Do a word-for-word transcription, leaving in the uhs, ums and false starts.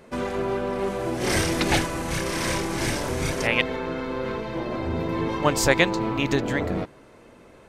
Dang it. One second. Need to drink